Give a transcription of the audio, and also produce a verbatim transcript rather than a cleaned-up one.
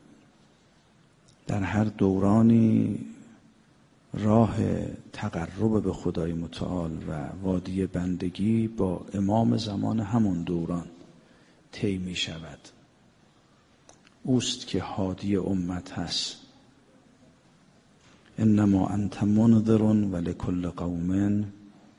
در هر دورانی راه تقرب به خدای متعال و وادی بندگی با امام زمان همون دوران طی می شود. اوست که هادی امت هست. انما انت منذر ولکل قوم